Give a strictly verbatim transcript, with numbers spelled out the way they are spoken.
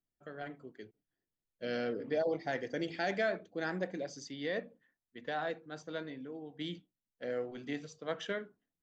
في الرانك وكده. آه، دي اول حاجه. تاني حاجه تكون عندك الاساسيات بتاعه مثلا الاو بي والديتا ستراكشر